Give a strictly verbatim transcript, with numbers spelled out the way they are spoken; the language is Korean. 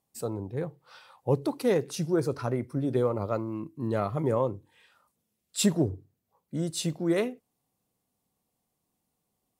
있었는데요. 어떻게 지구에서 달이 분리되어 나갔냐 하면 지구, 이 지구의